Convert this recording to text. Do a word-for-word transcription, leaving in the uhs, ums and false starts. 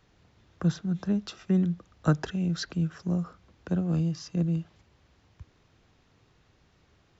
посмотреть фильм андреевский флаг первая серия